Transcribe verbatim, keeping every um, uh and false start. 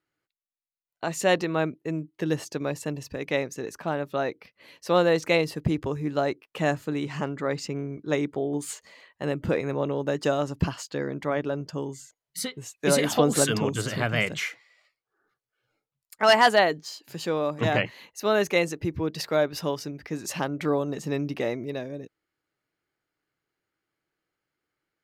I said in my in the list of my Centespear games that it's kind of like it's one of those games for people who like carefully handwriting labels and then putting them on all their jars of pasta and dried lentils. Is it, is like, it wholesome or does it have edge? Oh, it has edge for sure. Yeah, okay. It's one of those games that people would describe as wholesome because it's hand drawn. It's an indie game, you know, and it.